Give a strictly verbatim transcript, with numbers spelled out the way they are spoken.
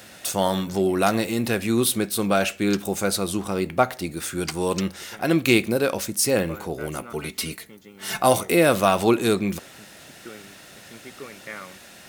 Form, wo lange Interviews mit zum Beispiel Professor Sucharit Bhakdi geführt wurden, einem Gegner der offiziellen Corona-Politik. Auch er war wohl irgendwann